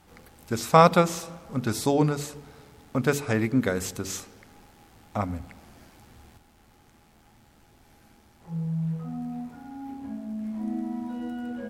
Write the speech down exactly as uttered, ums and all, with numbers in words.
des Vaters und des Sohnes und des Heiligen Geistes. Amen.